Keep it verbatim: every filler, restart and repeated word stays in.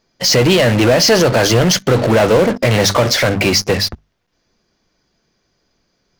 Seria en diverses ocasions procurador en les corts franquistes.